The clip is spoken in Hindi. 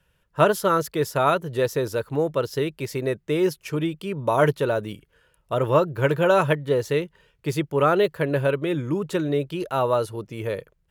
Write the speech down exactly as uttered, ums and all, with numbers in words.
हर सांस के साथ, जैसे ज़ख्मों पर से, किसी ने तेज़ छुरी की बाढ़ चला दी, और वह घड़घड़ाहट जैसे, किसी पुराने खंडहर में लू चलने की आवाज़ होती है.